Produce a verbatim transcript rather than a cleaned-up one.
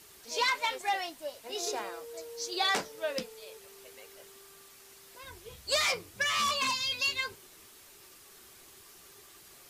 She hasn't ruined it. Let's shout. She has ruined it. Okay, Megan. You bring it, you little...